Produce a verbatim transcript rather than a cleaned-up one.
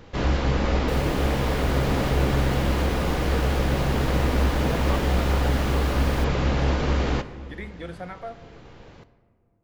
Jadi jurusan apa?